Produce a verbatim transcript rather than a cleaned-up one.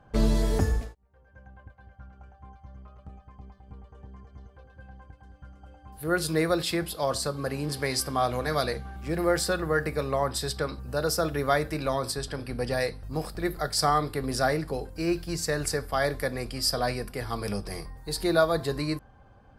Viewers, naval ships और submarines में इस्तेमाल होने वाले यूनिवर्सल वर्टिकल लॉन्च सिस्टम दरअसल रिवायती लॉन्च सिस्टम की बजाय मुख्तलिफ अकसाम के मिसाइल को एक ही सेल से फायर करने की सलाहियत के हामिल होते हैं। इसके अलावा जदीद